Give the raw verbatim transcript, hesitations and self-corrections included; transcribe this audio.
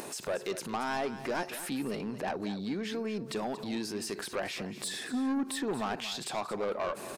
but it's my gut feeling that we usually don't use this expression too, too much to talk about our